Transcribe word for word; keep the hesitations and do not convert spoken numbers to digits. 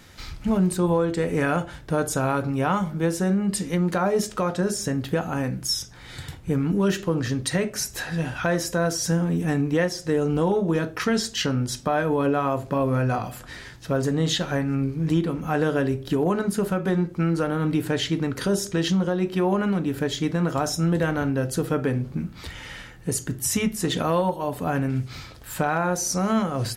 Und so wollte er dort sagen, ja, wir sind im Geist Gottes, sind wir eins. Im ursprünglichen Text heißt das, and yes, they'll know we are Christians by our love, by our love. Es war also nicht ein Lied, um alle Religionen zu verbinden, sondern um die verschiedenen christlichen Religionen und die verschiedenen Rassen miteinander zu verbinden. Es bezieht sich auch auf einen Vers aus